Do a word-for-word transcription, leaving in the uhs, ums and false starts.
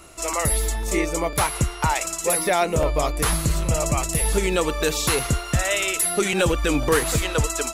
T's in my pocket. Aight, what y'all know about this? What you know about this? Who you know with this shit? Hey, who you know with them bricks? Who you know with them